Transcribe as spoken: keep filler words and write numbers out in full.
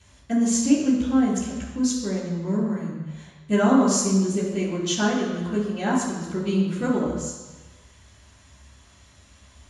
and the stately pines kept whispering and murmuring. It almost seemed as if they were chiding the quaking aspens for being frivolous.